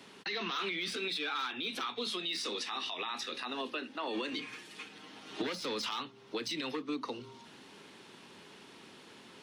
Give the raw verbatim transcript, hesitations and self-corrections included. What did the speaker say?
一个忙于升学啊，你咋不说你手长好拉扯？他那么笨，那我问你，我手长，我技能会不会空？